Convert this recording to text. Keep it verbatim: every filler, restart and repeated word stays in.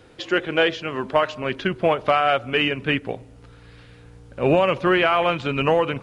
stricken nation of approximately two point five million people. One of three islands in the northern